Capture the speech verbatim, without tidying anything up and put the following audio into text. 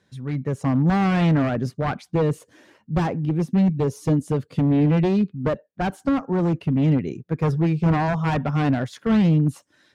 read this online or I just watch this, that gives me this sense of community. But that's not really community because we can all hide behind our screens